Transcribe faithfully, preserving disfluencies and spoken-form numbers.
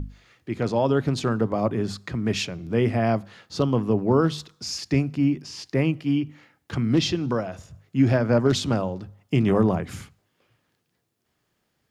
because all they're concerned about is commission. They have some of the worst, stinky, stanky commission breath you have ever smelled in your life.